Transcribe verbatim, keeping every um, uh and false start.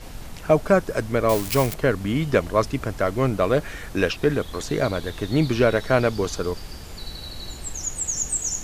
هاوکات ئەدمیرال جۆن کەربی دەمڕاستی پەنتاگۆن دەڵێ لەشکر لە پرۆسەی ئامادەکردنی بژارەکانە بۆ سەرۆک